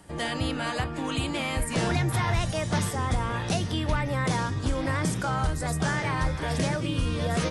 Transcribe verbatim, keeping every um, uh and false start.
Tenim a la Polinèsia. Volem saber què passarà, ell qui guanyarà, i unes coses per altres deu dies.